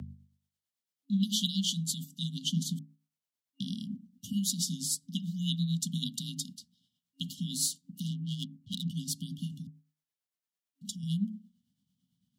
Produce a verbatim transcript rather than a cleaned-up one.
elucidations of the actual sort of uh, processes that really need to be updated because they were put in place by people at the time.